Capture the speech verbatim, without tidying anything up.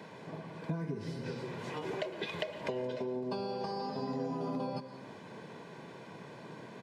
Nagis.